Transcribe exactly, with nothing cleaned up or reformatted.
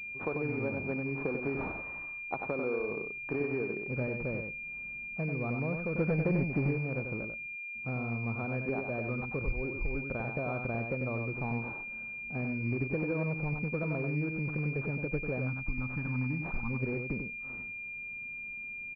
for him even when he is selfish, అసలు crazy అది. Right right. And one more short అంటే నిత్య జీవన్ అసలు మహానటి ఆ background score whole whole track ఆ track and all the songs and లిరికల్గా ఉన్న సాంగ్స్ని కూడా మైన్యూట్ ఇన్స్ట్రుమెంటేషన్తో పెట్టి క్లైమాక్స్ ఫుల్ ఆఫ్ చేయడం అనేది వన్ గ్రేట్ థింగ్.